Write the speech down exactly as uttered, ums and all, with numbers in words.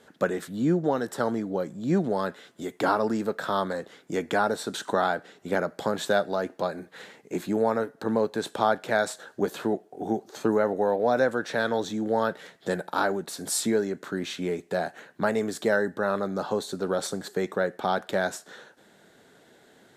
But if you want to tell me what you want, you got to leave a comment. You got to subscribe. You got to punch that like button. If you want to promote this podcast with through, through whatever channels you want, then I would sincerely appreciate that. My name is Gary Brown. I'm the host of the Wrestling's Fake Right podcast.